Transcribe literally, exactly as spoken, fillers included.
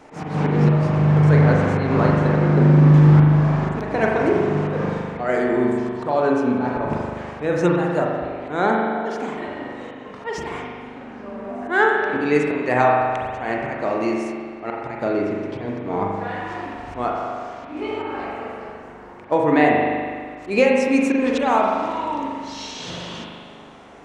Looks like it has the same lights and everything. Isn't that kind of funny? Alright, we've called in some backup. We have some backup. Huh? What's that? What's that? Huh? Emily's coming to help try and pack all these. Or not pack all these, you have to count them off. What? Oh, for men. You getting sweets in the shop?